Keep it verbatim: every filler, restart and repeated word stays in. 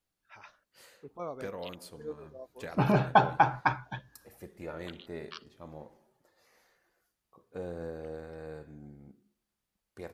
E poi vabbè, Però, il periodo insomma, dopo. cioè alla fine poi effettivamente, diciamo, ehm, per